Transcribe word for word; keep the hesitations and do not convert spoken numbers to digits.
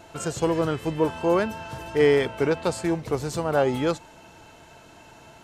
Solo con el fútbol joven, eh, pero esto ha sido un proceso maravilloso.